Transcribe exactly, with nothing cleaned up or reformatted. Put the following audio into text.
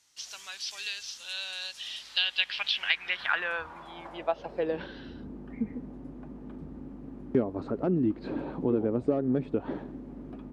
es dann mal voll ist, äh, da, da quatschen eigentlich alle wie, wie Wasserfälle. Ja, was halt anliegt. Oder wer was sagen möchte.